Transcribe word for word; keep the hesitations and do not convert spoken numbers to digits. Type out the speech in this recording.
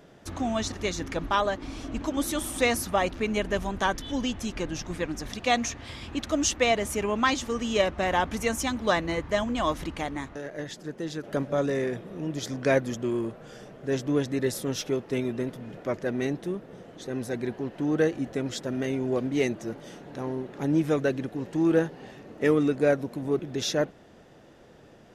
Com a estratégia de Kampala e como o seu sucesso vai depender da vontade política dos governos africanos e de como espera ser uma mais-valia para a presença angolana da União Africana. A estratégia de Kampala é um dos legados do, das duas direções que eu tenho dentro do departamento. Temos a agricultura e temos também o ambiente. Então, a nível da agricultura, é o legado que vou deixar.